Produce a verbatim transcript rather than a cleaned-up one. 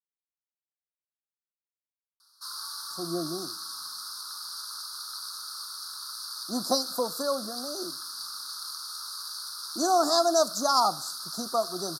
for your need. You can't fulfill your need. You don't have enough jobs to keep up with them